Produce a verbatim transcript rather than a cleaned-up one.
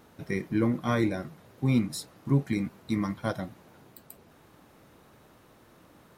Long Island, Queens, Brooklyn y Manhattan.